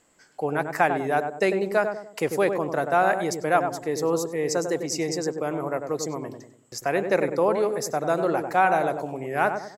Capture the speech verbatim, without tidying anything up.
con una calidad técnica que fue contratada y esperamos que esos, esas deficiencias se puedan mejorar próximamente. Estar en territorio, estar dando la cara a la comunidad